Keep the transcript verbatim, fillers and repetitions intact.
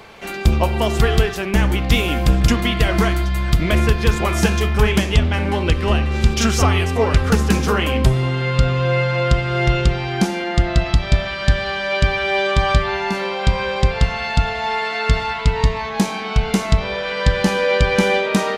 A false religion that we deem to be direct, messages once sent to gleam, and yet men will neglect true science for a Christian dream.